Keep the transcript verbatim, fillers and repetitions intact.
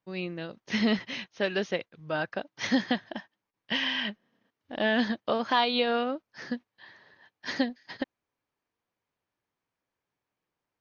Uy, no. Solo sé vaca. Ah, Ohio.